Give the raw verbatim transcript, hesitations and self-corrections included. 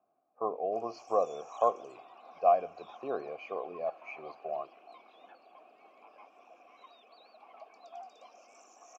Her oldest brother, Hartley, died of diphtheria shortly after she was born.